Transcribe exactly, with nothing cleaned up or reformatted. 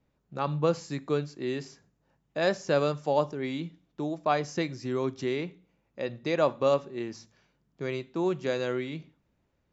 number sequence is S seven four three two five six zero J and date of birth is twenty two January